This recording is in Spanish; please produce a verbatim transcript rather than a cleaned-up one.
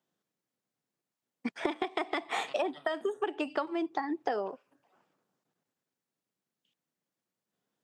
Entonces, ¿por qué comen tanto?